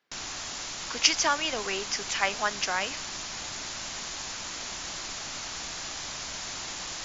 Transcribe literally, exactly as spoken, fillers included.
Could you tell me the way to Tai Hwan Drive?